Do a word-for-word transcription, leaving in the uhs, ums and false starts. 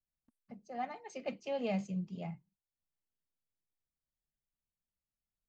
Kecil, anaknya masih kecil ya, Cynthia.